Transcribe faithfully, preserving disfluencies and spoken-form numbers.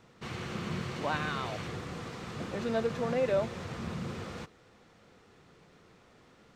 Wow. There's another tornado.